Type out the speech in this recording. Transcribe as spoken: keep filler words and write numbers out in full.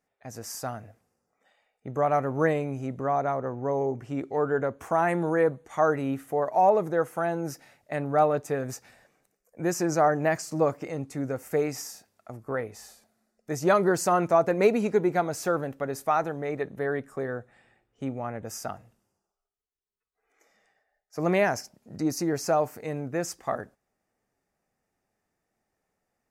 as a son. He brought out a ring, he brought out a robe, he ordered a prime rib party for all of their friends and relatives. This is our next look into the face of grace. This younger son thought that maybe he could become a servant, but his father made it very clear he wanted a son. So let me ask, do you see yourself in this part?